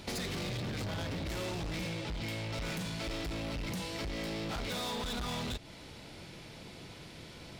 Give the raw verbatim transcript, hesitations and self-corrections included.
I'm going home.